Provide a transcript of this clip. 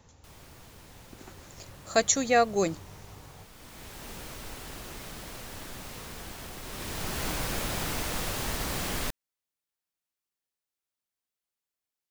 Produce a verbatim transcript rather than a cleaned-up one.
хочу я огонь